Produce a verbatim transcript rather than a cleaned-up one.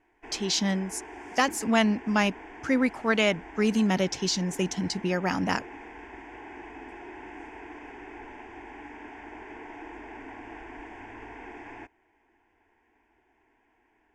meditations. That's when my pre-recorded breathing meditations, they tend to be around that.